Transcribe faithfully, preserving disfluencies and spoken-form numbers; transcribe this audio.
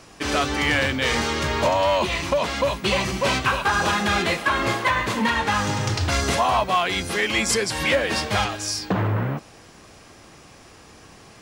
Tiene. Oh, oh, oh, bien, a Baba no le falta nada. Baba y felices fiestas.